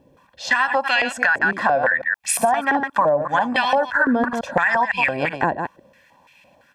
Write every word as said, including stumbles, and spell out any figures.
Shopify's got you covered. Sign up for a one dollar per month trial period at